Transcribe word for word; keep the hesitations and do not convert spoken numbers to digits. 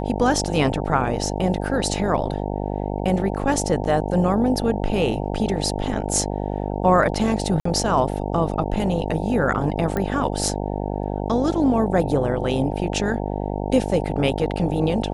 He blessed the enterprise and cursed Harold, and requested that the Normans would pay Peter's pence, or a tax to himself of a penny a year on every house, a little more regularly in future, if they could make it convenient